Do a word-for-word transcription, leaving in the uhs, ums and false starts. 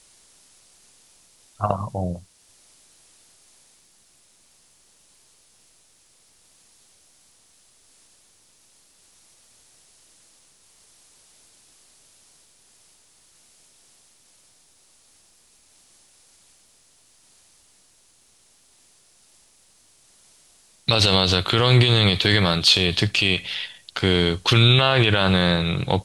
아, 어. 맞아, 맞아. 그런 기능이 되게 많지. 특히 그 굿락이라는